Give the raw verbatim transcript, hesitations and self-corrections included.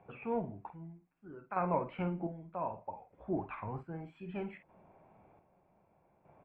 孙悟空自大闹天宫到保护唐僧西天取